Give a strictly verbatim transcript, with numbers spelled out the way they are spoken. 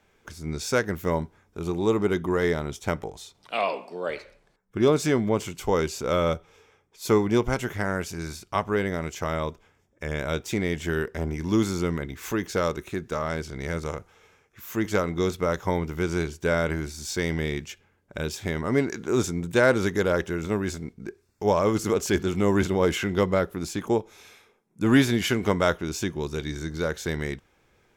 Because in the second film, there's a little bit of gray on his temples. Oh, great. But you only see him once or twice. Uh, so Neil Patrick Harris is operating on a child, a teenager, and he loses him, and he freaks out. The kid dies, and he has a he freaks out and goes back home to visit his dad, who's the same age as him. I mean, listen, the dad is a good actor. There's no reason. Well, I was about to say there's no reason why he shouldn't come back for the sequel. The reason he shouldn't come back for the sequel is that he's the exact same age.